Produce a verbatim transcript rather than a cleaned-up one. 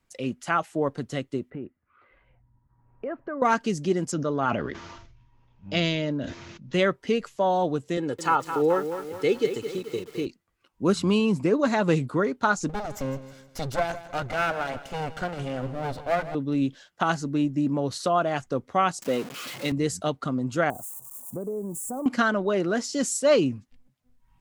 a top four protected pick. If the Rockets get into the lottery and their pick fall within the top four, they get to keep their pick, which means they will have a great possibility to draft a guy like Cade Cunningham, who is arguably possibly the most sought-after prospect in this upcoming draft. But in some kind of way, let's just say